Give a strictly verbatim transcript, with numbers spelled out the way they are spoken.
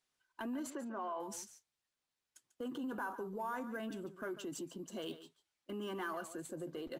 And this involves thinking about the wide range of approaches you can take in the analysis of a data